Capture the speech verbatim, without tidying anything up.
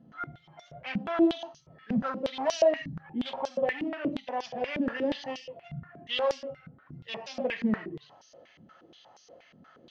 Entonces, las autoridades y los compañeros y trabajadores de E S E que hoy están presentes.